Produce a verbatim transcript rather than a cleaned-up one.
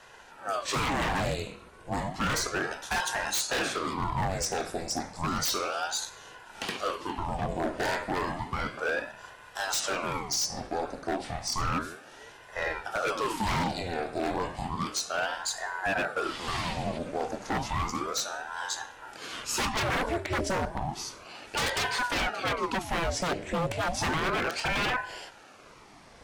General will visit Station Alpha for research at the Normal Background Method and students about the culture safe and identify all of the research and all of the culture research. Several other examples. Don't identify the difference between kids and adults.